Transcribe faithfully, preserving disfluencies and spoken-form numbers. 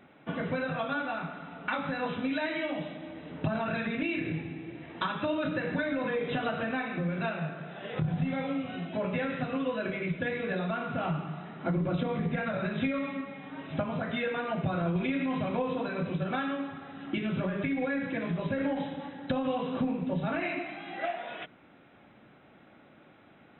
que fue derramada hace dos mil años para redimir a todo este pueblo de Chalatenango, ¿verdad? Reciban un cordial saludo del Ministerio de Alabanza, Agrupación Cristiana Redención. Estamos aquí, hermanos, para unirnos al gozo de nuestros hermanos, y nuestro objetivo es que nos gocemos todos juntos. Amén.